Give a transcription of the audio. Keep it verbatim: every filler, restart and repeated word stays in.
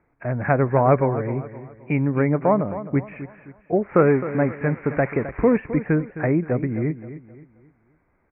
and had a rivalry in Ring of Honor, which also makes sense that that gets pushed because A E W